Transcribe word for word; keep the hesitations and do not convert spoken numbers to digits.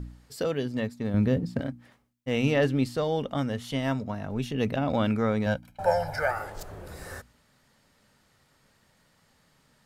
Soda is next to him, guys. Uh, hey, he has me sold on the ShamWow. We should have got one growing up. Bone dry.